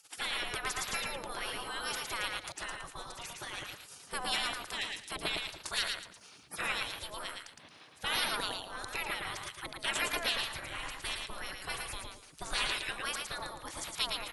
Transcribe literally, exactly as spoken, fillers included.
There was this certain boy who always had to get at the top of all his flag, who we all looked up but never complained. Sorry to keep you up. Finally, well, it turned out that whenever the band arrived, that boy would question, the lad would always come up with his finger